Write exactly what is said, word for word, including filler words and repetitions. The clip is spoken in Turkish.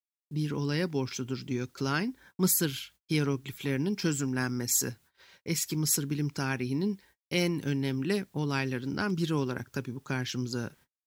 bir olaya borçludur diyor Klein. Mısır hiyerogliflerinin çözümlenmesi. Eski Mısır bilim tarihinin en önemli olaylarından biri olarak tabii bu karşımıza